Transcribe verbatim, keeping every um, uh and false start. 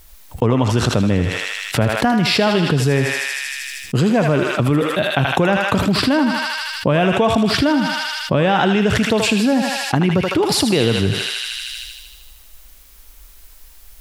או לא מחזיר לך את המייל. ואתה נשאר עם כזה, רגע, אבל, אבל הכל היה כל כך מושלם. הוא היה לקוח המושלם. הוא היה הליד הכי טוב שזה. אני בטוח סוגר את זה.